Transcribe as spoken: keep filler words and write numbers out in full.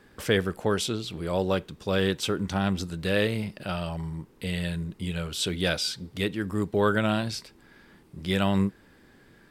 favorite courses. We all like to play at certain times of the day. Um, and, you know, so yes, get your group organized, get on